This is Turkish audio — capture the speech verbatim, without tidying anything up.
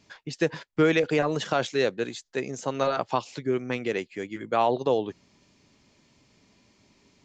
İşte böyle yanlış karşılayabilir. İşte insanlara farklı görünmen gerekiyor gibi bir algı da oluşuyor.